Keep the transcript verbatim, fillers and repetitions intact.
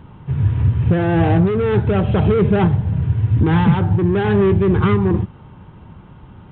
فهناك صحيفة مع عبد الله بن عمرو